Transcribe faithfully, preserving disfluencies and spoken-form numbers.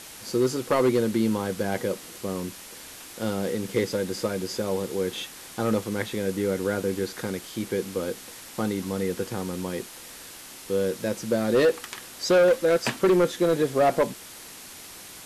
So this is probably going to be my backup phone uh, in case I decide to sell it, which I don't know if I'm actually going to do. I'd rather just kind of keep it, but if I need money at the time I might. But that's about it. So that's pretty much going to just wrap up